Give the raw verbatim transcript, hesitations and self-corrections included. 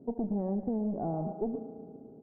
Happy parenting. Um,